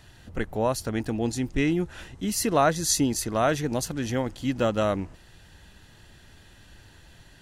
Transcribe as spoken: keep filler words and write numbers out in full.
precoce, também tem um bom desempenho. E silagem, sim, silagem, nossa região aqui da... da